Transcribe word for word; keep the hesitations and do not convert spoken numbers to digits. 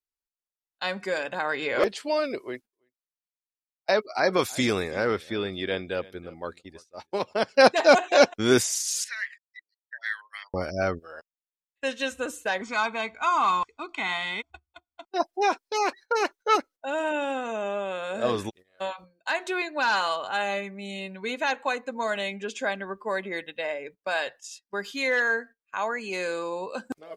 I'm good. How are you? Which one? I have, I have a feeling. I have a feeling you'd end up in the Marquis de Sade. The second diorama ever. It's just the section. I'm like, oh, okay. uh, that was. Um, I'm doing well. I mean, we've had quite the morning just trying to record here today, but we're here. How are you? Not